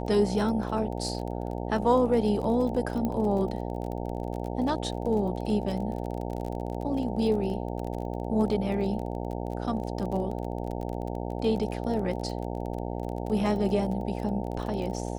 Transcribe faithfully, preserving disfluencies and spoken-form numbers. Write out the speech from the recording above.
Those young hearts have already all become old, and not old even, only weary, ordinary, comfortable. They declare it. We have again become pious.